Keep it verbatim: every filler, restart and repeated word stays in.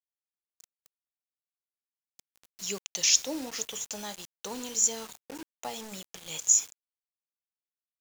Ёпта, что может установить, то нельзя, хуй пойми, блять.